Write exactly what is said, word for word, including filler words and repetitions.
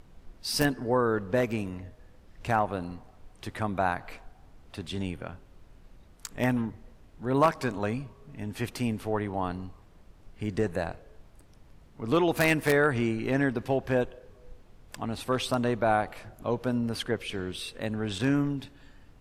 sent word begging Calvin to come back to Geneva. And reluctantly, in fifteen forty-one, he did that. With little fanfare, he entered the pulpit on his first Sunday back, opened the scriptures, and resumed